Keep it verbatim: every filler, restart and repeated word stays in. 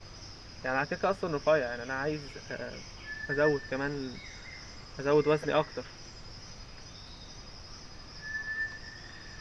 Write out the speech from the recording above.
يعني على كده اصلا رفيع، يعني انا عايز آه، ازود كمان، ازود وزني اكتر.